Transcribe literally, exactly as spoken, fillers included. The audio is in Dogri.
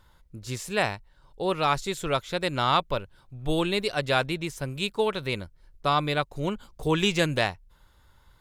जिसलै ओह् राश्ट्री सुरक्षा दे नांऽ पर बोलने दी अजादी दी संघी घोटदे न तां मेरा खून खौली जंदा ऐ।